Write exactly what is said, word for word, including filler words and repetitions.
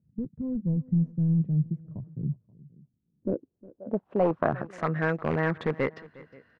Little Wolkenstein drank his coffee, but the flavour had somehow gone out of it.